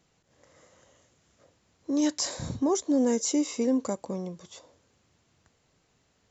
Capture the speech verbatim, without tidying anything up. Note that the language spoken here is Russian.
нет можно найти фильм какой нибудь